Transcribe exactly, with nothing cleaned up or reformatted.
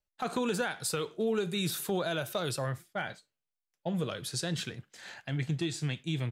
How cool is that? So all of these four L F Os are in fact envelopes essentially, and we can do something even